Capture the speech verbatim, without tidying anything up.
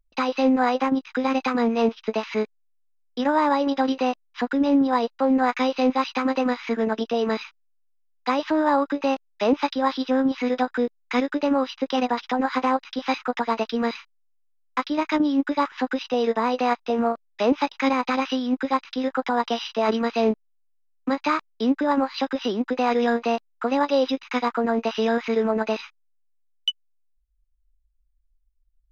対線の間に作られた万年筆です。色は淡い緑で、側面には一本の赤い線が下までまっすぐ伸びています。外装はオークで、ペン先は非常に鋭く、軽くでも押し付ければ人の肌を突き刺すことができます。明らかにインクが不足している場合であっても、ペン先から新しいインクが尽きることは決してありません。また、インクは墨色紙インクであるようで、これは芸術家が好んで使用するものです。